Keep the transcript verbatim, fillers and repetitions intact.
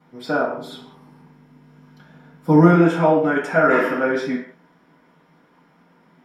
themselves. For rulers hold no terror for those who